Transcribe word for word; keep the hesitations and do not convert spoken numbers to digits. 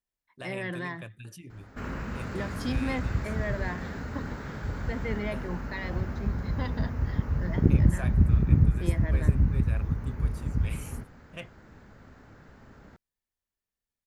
La Es gente le verdad. encanta el chisme. Los chismes, es Entonces, verdad. Entonces tendría que buscar algún chiste relacionado. exacto. Sí, Entonces es puedes verdad. empezar un tipo de chisme.